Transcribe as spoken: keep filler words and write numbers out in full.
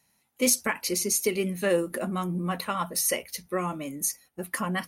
This practice is still in vogue among Madhava sect Brahmins of Karnataka.